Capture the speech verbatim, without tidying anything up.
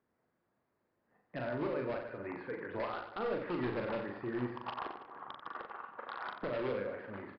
And I really like some of these figures a lot. I like figures out of every series, but I really like some of these